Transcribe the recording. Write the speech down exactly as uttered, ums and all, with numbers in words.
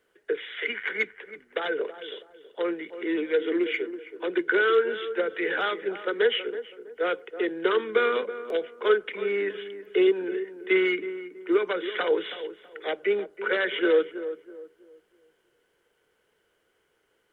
a secret ballot on the resolution on the grounds that they have information that a number of countries in the global south are being pressured